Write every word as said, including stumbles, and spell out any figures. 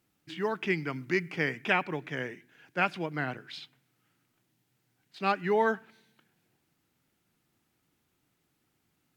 It's your kingdom, big K, capital K. That's what matters. It's not your